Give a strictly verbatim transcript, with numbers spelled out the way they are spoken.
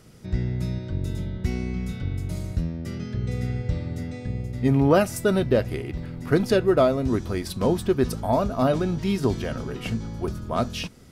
In less than a decade, Prince Edward Island replaced most of its on-island diesel generation with much